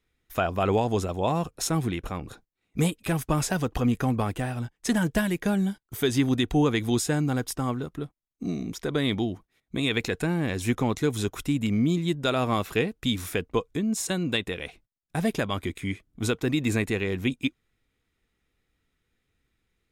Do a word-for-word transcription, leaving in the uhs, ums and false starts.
Faire valoir vos avoirs sans vous les prendre. Mais quand vous pensez à votre premier compte bancaire, tu sais, dans le temps à l'école, là, vous faisiez vos dépôts avec vos scènes dans la petite enveloppe. Là. Hum, c'était bien beau. Mais avec le temps, ce vieux compte-là vous a coûté des milliers de dollars en frais, puis vous ne faites pas une scène d'intérêt. Avec la Banque Q, vous obtenez des intérêts élevés et